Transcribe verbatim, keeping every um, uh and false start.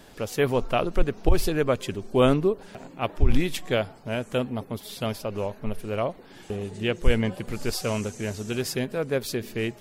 para ser votado, para depois ser debatido. Quando a política, né, tanto na Constituição estadual como na federal, de apoiamento e proteção da criança e adolescente, ela deve ser feita